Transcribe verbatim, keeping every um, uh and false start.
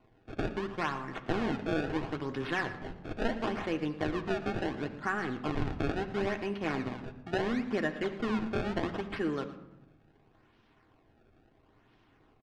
In flowers and irresistible dessert. Just by saving thirty-three percent with Prime on hair and candle. Then get a fifteen percent tulip.